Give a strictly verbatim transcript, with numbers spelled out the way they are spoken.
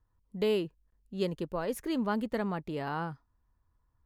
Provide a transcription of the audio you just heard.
டேய், எனக்கு இப்போ ஐஸ்கிரீம் வாங்கித் தர மாட்டியா?